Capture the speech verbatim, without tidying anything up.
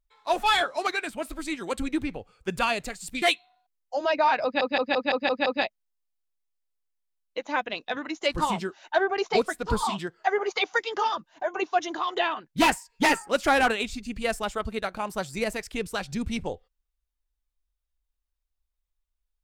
Oh, fire! Oh my goodness, what's the procedure? What do we do, people? The Dia text-to-speech. Hey! Oh my god, okay, okay, okay, okay, okay, okay, okay. It's happening. Everybody stay procedure. calm. Everybody stay What's the calm. procedure? Everybody stay freaking calm. Everybody fudging calm down. Yes, yes. Let's try it out at https slash replicate.com slash zsxkib slash do people.